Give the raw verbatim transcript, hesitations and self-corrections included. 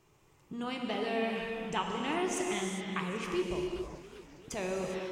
knowing better Dubliners and Irish people. So